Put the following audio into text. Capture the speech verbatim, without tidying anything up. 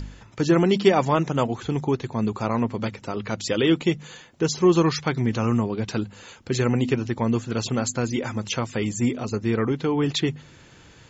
په جرمني کې افغان پناه تکواندوکارانو په بیک تال کپ سیالیو کې د سرو زرو شپږ میډالونه وګټل. په جرمني کې د تکواندو فدراسیون استازي احمد شاه فیضي ازادي راډیو ته وویل چې